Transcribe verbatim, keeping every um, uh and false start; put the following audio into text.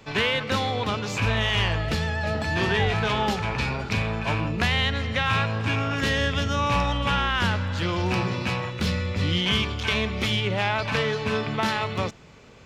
They don't understand, no they don't. A man has got to live his own life, Joe. He can't be happy with life.